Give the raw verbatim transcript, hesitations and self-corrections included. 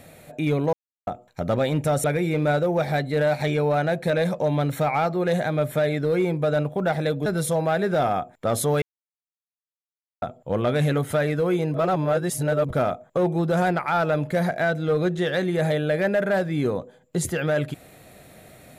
iyo lo'da. haddaba intaas laga yimaado waxaa jira xayawaano kale oo manfacaad u leh ama faa'iidooyin badan ku dhaxlay gudaha Soomaalida taasoo oo laga helo faa'iidooyin badan madisnadabka oo guud ahaan caalamka aad looga jecel yahay lagana raadiyo isticmaalkiisa.